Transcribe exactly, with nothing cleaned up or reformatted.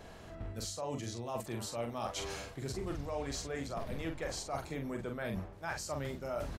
The soldiers loved him so much because he would roll his sleeves up and he would get stuck in with the men. That's something that